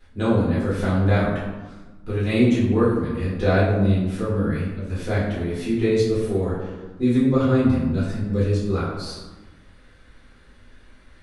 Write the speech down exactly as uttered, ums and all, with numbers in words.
No one ever found out, but an aged workman had died in the infirmary of the factory a few days before, leaving behind him nothing but his blouse.